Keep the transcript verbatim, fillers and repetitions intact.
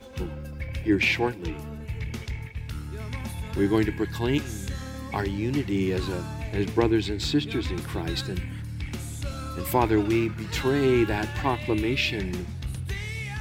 here shortly. We're going to proclaim our unity as a as brothers and sisters in Christ. And, and Father, we betray that proclamation